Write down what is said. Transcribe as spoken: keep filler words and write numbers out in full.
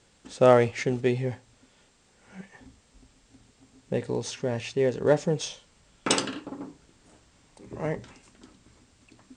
Sorry, shouldn't be here. Right. Make a little scratch there as a reference. Alright.